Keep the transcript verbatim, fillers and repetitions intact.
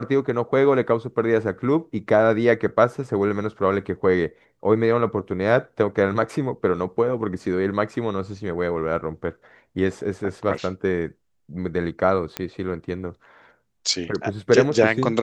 partido que no juego le causo pérdidas al club y cada día que pasa se vuelve menos probable que juegue. Hoy me dieron la oportunidad, tengo que dar el máximo, pero no puedo porque si doy el máximo no sé si me voy a volver a romper. Y es, es, es Ay, bastante delicado, sí, sí, lo entiendo. sí, Pero ah, pues ya, esperemos que ya sí.